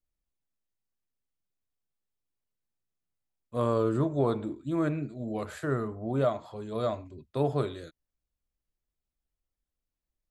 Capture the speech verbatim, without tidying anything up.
呃，如果因为我是无氧和有氧都都会练。